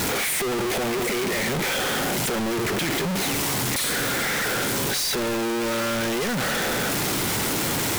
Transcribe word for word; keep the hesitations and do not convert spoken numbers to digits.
four point eight amp, thermally protected. So, uh, yeah.